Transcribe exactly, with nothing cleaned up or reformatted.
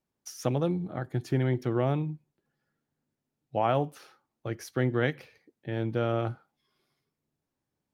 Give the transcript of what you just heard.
some of them are continuing to run wild, like spring break, and uh,